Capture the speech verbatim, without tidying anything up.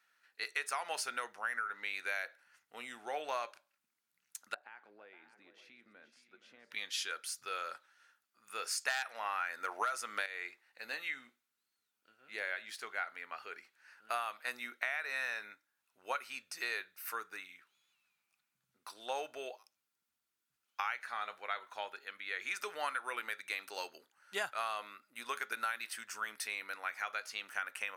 It's almost a no-brainer to me that when you roll up the accolades, the achievements, the championships, the the stat line, the resume, and then you, mm-hmm. yeah, you still got me in my hoodie, mm-hmm. um, and you add in what he did for the global icon of what I would call the N B A. He's the one that really made the game global. Yeah. Um, you look at the ninety-two Dream Team and like how that team kind of came